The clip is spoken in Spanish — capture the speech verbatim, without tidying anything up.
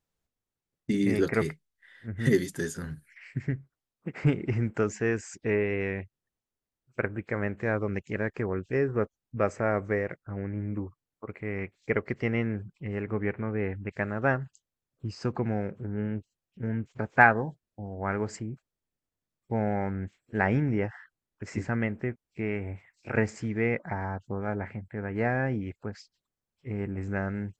Y es Eh, lo creo que que... he ujú. visto eso. Entonces, eh, prácticamente a donde quiera que voltees va- vas a ver a un hindú, porque creo que tienen eh, el gobierno de, de Canadá hizo como un, un tratado o algo así con la India, Sí, precisamente que recibe a toda la gente de allá y pues eh, les dan